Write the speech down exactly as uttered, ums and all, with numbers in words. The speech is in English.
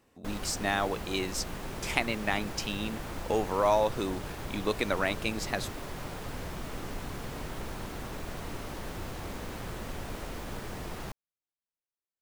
weeks now is ten and nineteen overall, who you look in the rankings has